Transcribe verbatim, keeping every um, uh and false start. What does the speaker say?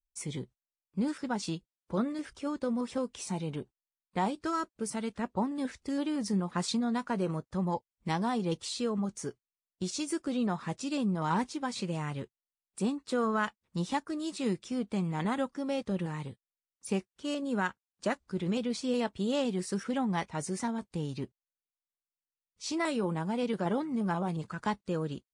する。ヌフ橋、ポンヌフ橋とも表記される。ライトアップされたポンヌフトゥールーズの橋の中で最も長い歴史を持つ石造りのはちレーンのアーチ橋である。全長は にひゃくにじゅうきゅうてんななろくメートルある。設計にはジャック・ルメルシエやピエール・スフロンが携わっている。市内を流れるガロンヌ川にかかっており、